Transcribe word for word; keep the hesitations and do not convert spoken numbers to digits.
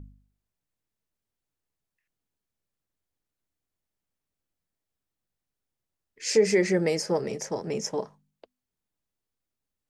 是是是，没错没错没错。